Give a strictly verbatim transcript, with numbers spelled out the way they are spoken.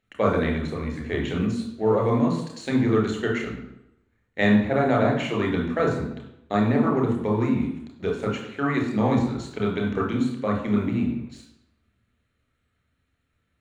by the natives on these occasions were of a most singular description, and had I not actually been present, I never would have believed that such curious noises could have been produced by human beings.